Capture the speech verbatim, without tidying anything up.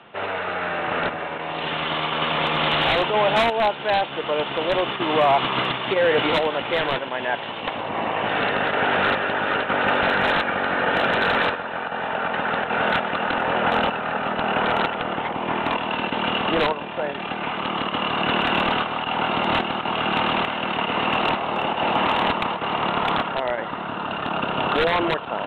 I would go a hell of a lot faster, but it's a little too uh, scary to be holding a camera under my neck. You know what I'm saying? Alright. One more time.